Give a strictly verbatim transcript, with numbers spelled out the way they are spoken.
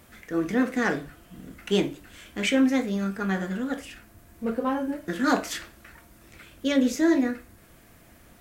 Estão entrando caldo, quente. Achamos ali uma camada de rótulos. Uma camada de? De rótulos. E ele disse, olha,